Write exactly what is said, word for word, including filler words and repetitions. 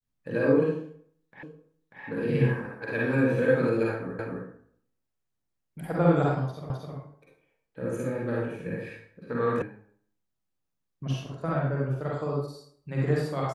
الأول إحنا إيه هتعملها بالفراخ ولا اللحمة؟ بحبها باللحمة بصراحة. طب بس أنا بحبها بالفراخ. أنا عملت. مش مقتنع بيها بالفراخ خالص، نجريسكو أحسن.